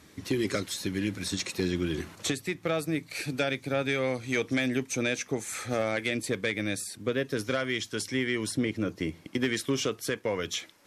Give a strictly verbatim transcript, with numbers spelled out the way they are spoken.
Активни, както сте били през всички тези години. Честит празник, Дарик Радио, и от мен Любчо Нечков, агенция БГНЕС. Бъдете здрави и щастливи и усмихнати и да ви слушат все повече.